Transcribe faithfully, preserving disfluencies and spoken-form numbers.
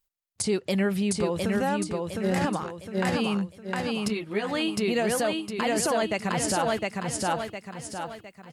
to interview to both interview of them. Both of them. Come on. Yeah. I mean, yeah. I mean, dude, really? Dude, you know, really? So dude, I just don't so, like that kind of stuff. I just don't like that kind of stuff.